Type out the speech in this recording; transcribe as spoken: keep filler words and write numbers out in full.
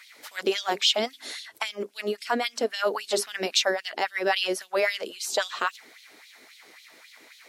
for the election. And when you come in to vote, we just want to make sure that everybody is aware that you still have